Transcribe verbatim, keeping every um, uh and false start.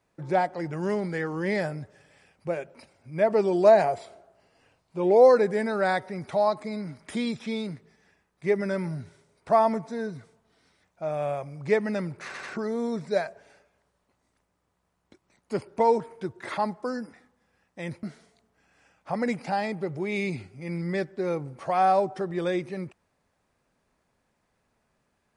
exactly the room they were in, but nevertheless, the Lord is interacting, talking, teaching, giving them promises, um, giving them truths that they're supposed to comfort. And how many times have we, in the midst of trial, tribulation,